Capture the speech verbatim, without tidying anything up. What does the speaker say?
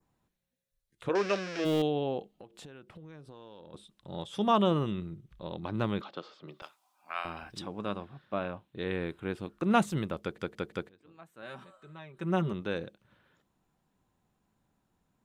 결혼정보 업체를 통해서 어, 수많은 어, 만남을 가졌었습니다. 아, 저보다 더 바빠요. 예, 그래서 끝났습니다. 떡떡떡떡. 끝났어요? 네, 끝나긴 끝났는데